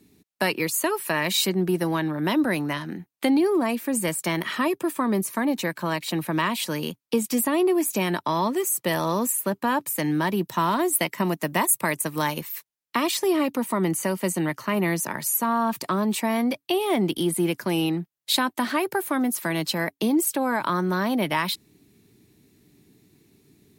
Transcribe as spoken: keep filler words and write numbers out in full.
But your sofa shouldn't be the one remembering them. The new life-resistant, high-performance furniture collection from Ashley is designed to withstand all the spills, slip-ups, and muddy paws that come with the best parts of life. Ashley high-performance sofas and recliners are soft, on-trend, and easy to clean. Shop the high-performance furniture in-store or online at Ashley.